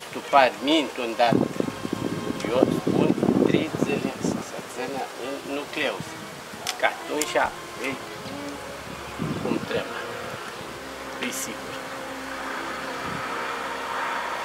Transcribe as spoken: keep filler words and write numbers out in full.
Tu pari mint un dat. Eu spun trei zile să se țină în nucleus. Că atunci e cum trebuie. E sigur.